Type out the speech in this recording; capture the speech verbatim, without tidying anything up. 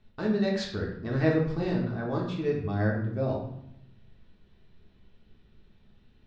I'm an expert and I have a plan I want you to admire and develop.